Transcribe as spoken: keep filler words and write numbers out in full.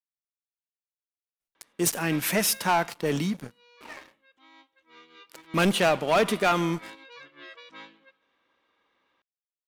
ist ein Festtag der Liebe. Mancher Bräutigam